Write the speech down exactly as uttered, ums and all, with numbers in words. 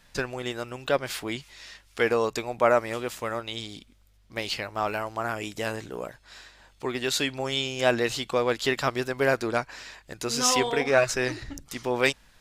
Ser muy lindo, nunca me fui, pero tengo un par de amigos que fueron y me dijeron, me hablaron maravillas del lugar. Porque yo soy muy alérgico a cualquier cambio de temperatura, entonces siempre que No. hace tipo veinte